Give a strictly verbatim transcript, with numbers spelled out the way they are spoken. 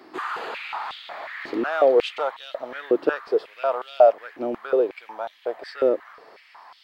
So now we're stuck out in the middle of Texas without a ride, waiting on Billy to come back and pick us up.